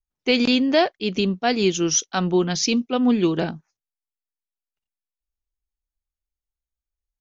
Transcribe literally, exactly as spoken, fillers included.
Té llinda i timpà llisos, amb una simple motllura.